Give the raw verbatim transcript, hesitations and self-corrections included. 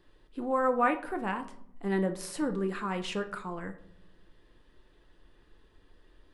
He wore a white cravat and an absurdly high shirt collar.